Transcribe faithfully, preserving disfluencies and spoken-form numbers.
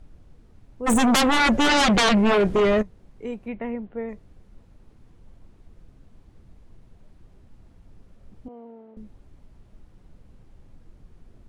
वो जिंदा भी होती है या डेड भी होती है एक ही टाइम पे। हम्म